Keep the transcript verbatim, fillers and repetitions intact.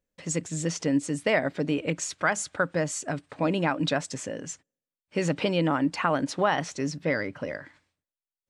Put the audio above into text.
His existence is there for the express purpose of pointing out injustices. His opinion on Talents West is very clear.